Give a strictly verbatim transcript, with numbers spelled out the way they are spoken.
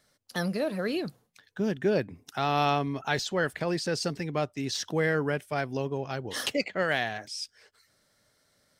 I'm good. How are you? Good, good. Um, I swear if Kelly says something about the square Red five logo, I will kick her ass.